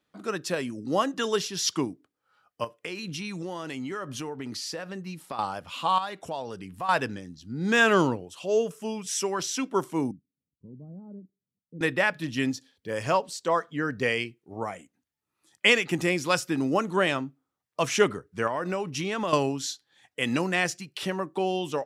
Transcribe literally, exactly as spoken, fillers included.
I'm going to tell you one delicious scoop of A G one, and you're absorbing seventy-five high-quality vitamins, minerals, whole food source superfood, probiotics, and adaptogens to help start your day right. And it contains less than one gram of sugar. There are no G M Os and no nasty chemicals or